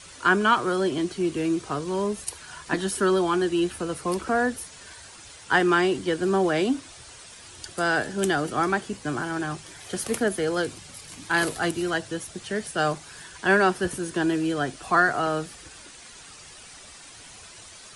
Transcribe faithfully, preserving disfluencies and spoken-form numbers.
I'm not really into doing puzzles. I just really wanted these for the phone cards. I might give them away, but who knows? Or I might keep them. I don't know. Just because they look, I, I do like this picture. So I don't know if this is going to be like part of